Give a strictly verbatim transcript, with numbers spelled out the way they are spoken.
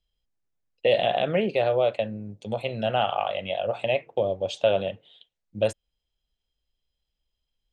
آه، امريكا هو كان طموحي ان انا يعني اروح هناك و- واشتغل يعني. بس